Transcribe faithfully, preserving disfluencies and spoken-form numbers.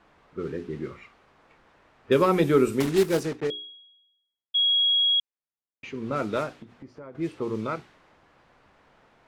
böyle geliyor. Devam ediyoruz. Milli Gazete şunlarla iktisadi sorunlar